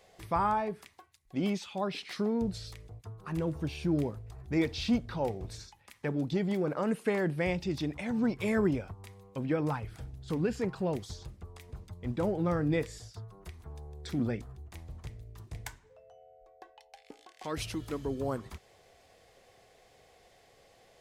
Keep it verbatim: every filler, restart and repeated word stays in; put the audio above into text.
Five, these harsh truths, I know for sure, they are cheat codes that will give you an unfair advantage in every area of your life. So listen close and don't learn this too late. Harsh truth number one.